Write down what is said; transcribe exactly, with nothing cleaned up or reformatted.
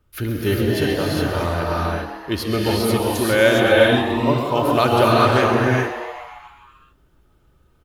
Film دیکھنے سے ڈر لگ رہا ہے۔ اس میں بہت سی چڑیل اور خوفناک جانور ہیں۔